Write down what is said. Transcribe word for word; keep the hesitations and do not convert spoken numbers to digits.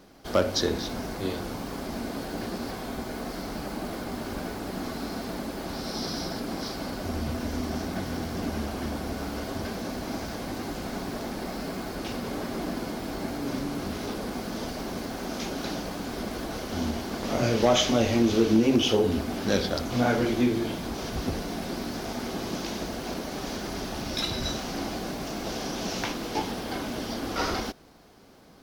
Pazzesco. Yeah. I wash my hands with neem soap. Yes, sir. And I will give you.